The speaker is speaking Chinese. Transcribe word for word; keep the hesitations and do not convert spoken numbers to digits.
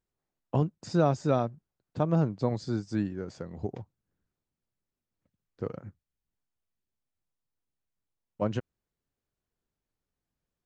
哦，是啊是啊，他们很重视自己的生活，对，完全